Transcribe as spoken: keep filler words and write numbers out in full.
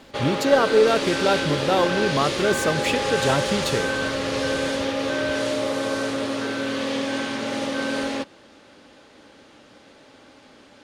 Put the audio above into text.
નીચે આપેલા કેટલાક મુદ્દાઓની માત્ર સંક્ષિપ્ત ઝાંખી છે.